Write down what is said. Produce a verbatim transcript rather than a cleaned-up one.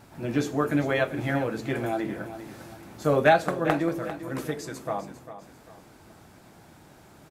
And they're just working their way up in here, and we'll just get them out of here. So that's what we're going to do with her. We're going to fix this problem.